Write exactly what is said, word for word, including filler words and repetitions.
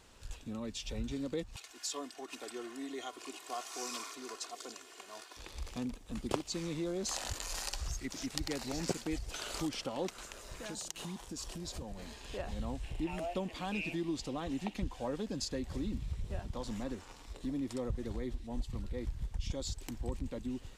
you know, it's changing a bit. It's so important that you really have a good platform and feel what's happening, you know. And and the good thing here is, if, if you get once a bit pushed out, yeah. just keep the skis going, yeah. you know. Even don't panic if you lose the line. If you can carve it and stay clean, yeah. it doesn't matter. Even if you're a bit away once from a gate, it's just important that you